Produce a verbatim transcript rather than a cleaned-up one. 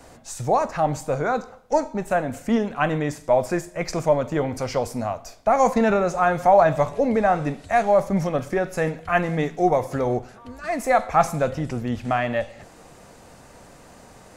Sword Hamster hört und mit seinen vielen Animes Bauzis Excel-Formatierung zerschossen hat. Daraufhin hat er das A M V einfach umbenannt in Error fünfhundertvierzehn Anime Overflow. Ein sehr passender Titel, wie ich meine.